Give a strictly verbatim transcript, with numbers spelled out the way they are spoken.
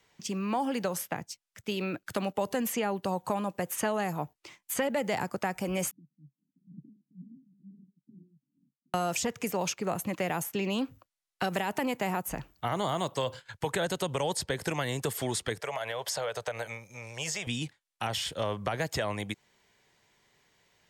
ti mohli dostať k, tým, k tomu potenciálu toho konope celého. cé bé dé ako také nes... všetky zložky vlastne tej rastliny, vrátane té há cé. Áno, áno, to, pokiaľ je toto broad spektrum a nie je to full spektrum a neobsahuje to ten mizivý až bagateľný